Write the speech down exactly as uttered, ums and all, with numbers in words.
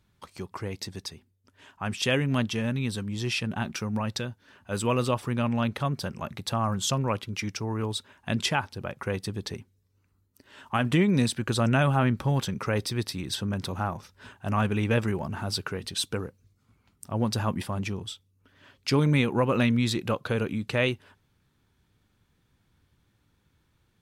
your creativity. I'm sharing my journey as a musician, actor and writer, as well as offering online content like guitar and songwriting tutorials and chat about creativity. I'm doing this because I know how important creativity is for mental health, and I believe everyone has a creative spirit. I want to help you find yours. Join me at robert lane music dot co dot uk